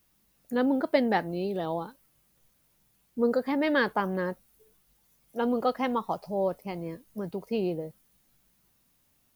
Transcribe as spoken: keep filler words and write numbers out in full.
แล้วมึงก็เป็นแบบนี้อีกแล้วอะมึงก็แค่ไม่มาตามนัดแล้วมึงก็แค่มาขอโทษแค่เนี้ยเหมือนทุกทีเลย